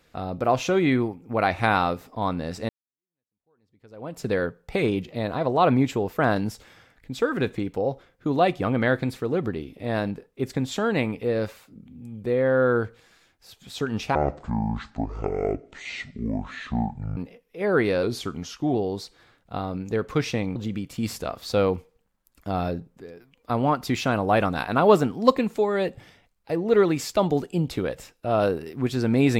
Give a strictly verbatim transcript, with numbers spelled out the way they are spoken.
Uh, but I'll show you what I have on this. And because I went to their page, and I have a lot of mutual friends, conservative people, who like Young Americans for Liberty. And it's concerning if their certain chapters, perhaps, or certain areas, certain schools, um, they're pushing L G B T stuff. So uh, I want to shine a light on that. And I wasn't looking for it. I literally stumbled into it, uh, which is amazing.